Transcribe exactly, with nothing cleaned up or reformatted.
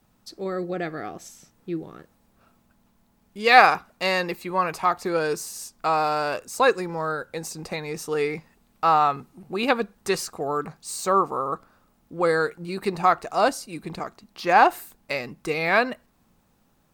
or whatever else you want. Yeah, and if you want to talk to us uh, slightly more instantaneously, um, we have a Discord server where you can talk to us, you can talk to Jeff and Dan